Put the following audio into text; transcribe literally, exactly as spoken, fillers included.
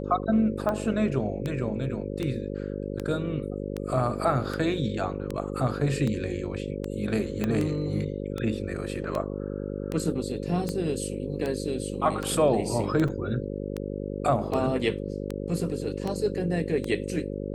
它跟它是那种那种那种地跟呃暗黑一样，对吧？暗黑是一类游戏，一类一类、嗯、一类型的游戏，对吧？不是不是，它是属应该是属于 Dark Soul 哦，黑魂、暗魂啊、呃，也不是不是，它是跟那个眼缀